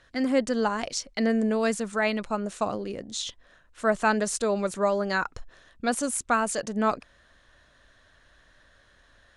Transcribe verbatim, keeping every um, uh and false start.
in her delight and in the noise of rain upon the foliage, for a thunderstorm was rolling up. Missus Sparsit did not